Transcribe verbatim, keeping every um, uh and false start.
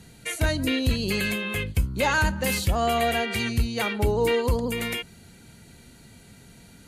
Sai mim e até chora de amor.